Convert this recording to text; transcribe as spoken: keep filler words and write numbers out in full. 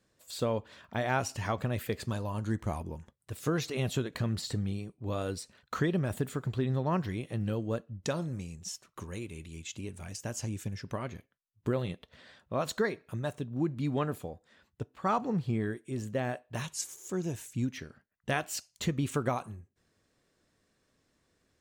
So I asked, how can I fix my laundry problem? The first answer that comes to me was create a method for completing the laundry and know what done means. Great A D H D advice. That's how you finish a project. Brilliant. Well, that's great. A method would be wonderful. The problem here is that that's for the future. That's to be forgotten.